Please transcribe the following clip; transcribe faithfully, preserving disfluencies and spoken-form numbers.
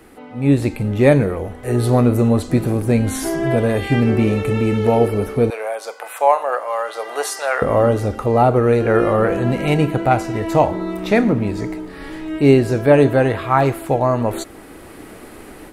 Music in general is one of the most beautiful things that a human being can be involved with, whether as a performer or as a listener or as a collaborator or in any capacity at all. Chamber music is a very, very high form of